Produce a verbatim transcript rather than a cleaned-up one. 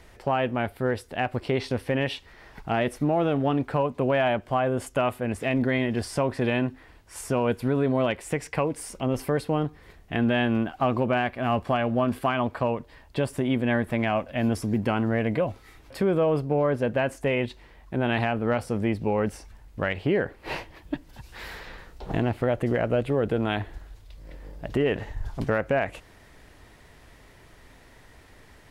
Applied my first application of finish. Uh, it's more than one coat the way I apply this stuff, and it's end grain, it just soaks it in. So it's really more like six coats on this first one, and then I'll go back and I'll apply one final coat just to even everything out, and this will be done, ready to go. Two of those boards at that stage, and then I have the rest of these boards right here. And I forgot to grab that drawer, didn't I? I did. I'll be right back.